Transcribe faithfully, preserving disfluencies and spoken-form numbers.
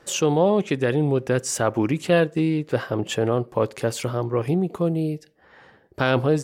شما که در این مدت صبوری کردید و همچنان پادکست رو همراهی میکنید، پیام‌های